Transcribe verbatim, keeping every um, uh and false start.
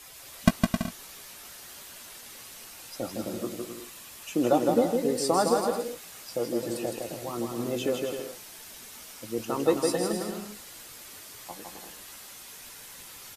So trim it up a bit, resize it, so we just have one measure of the drum beat sound.